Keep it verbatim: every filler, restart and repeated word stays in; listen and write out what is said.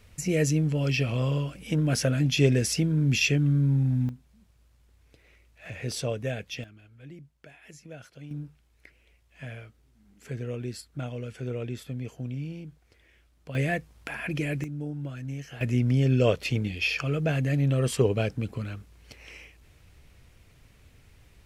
بعضی از این واژه ها، این مثلا جلسی میشه حسادت جمع، ولی بعضی وقتا این فدرالیست مقاله فدرالیست رو میخونیم باید برگردیم به اون معنی قدیمی لاتینش. حالا بعدن اینا رو صحبت میکنم.